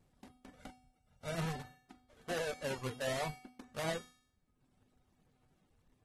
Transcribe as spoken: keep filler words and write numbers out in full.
over there, right?